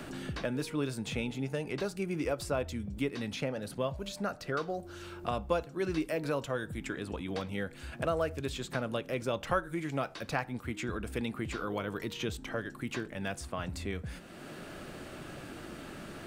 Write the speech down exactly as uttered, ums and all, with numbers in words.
and this really doesn't change anything. It does give you the upside to get an enchantment as well, which is not terrible, uh, but really the exile target creature is what you want here. And I like that it's just kind of like exile target creatures, not attacking creature or defending creature or whatever. It's just target creature, and that's fine too.